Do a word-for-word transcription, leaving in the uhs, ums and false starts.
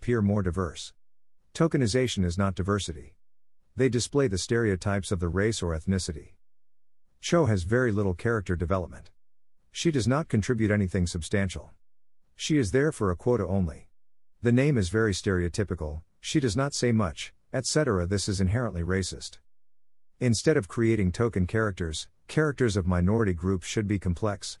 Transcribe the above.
appear more diverse. Tokenization is not diversity. They display the stereotypes of the race or ethnicity. Cho has very little character development. She does not contribute anything substantial. She is there for a quota only. The name is very stereotypical, she does not say much, et cetera. This is inherently racist. Instead of creating token characters, characters of minority groups should be complex,